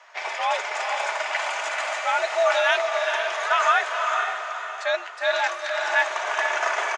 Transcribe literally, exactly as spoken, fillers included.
Right. Round the corner then. That way. Turn, turn left, turn left.